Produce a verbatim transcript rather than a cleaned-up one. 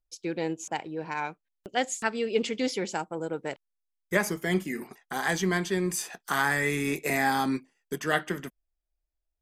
students that you have. Let's have you introduce yourself a little bit. Yeah, so thank you. Uh, as you mentioned, I am the Director of